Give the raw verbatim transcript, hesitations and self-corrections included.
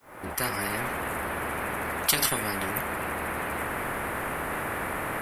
Darren, quatre-vingt-deux